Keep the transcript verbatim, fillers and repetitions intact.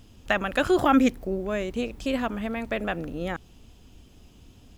แต่มันก็คือความผิดกูเว้ยที่ที่ทำให้แม่งเป็นแบบนี้อ่ะ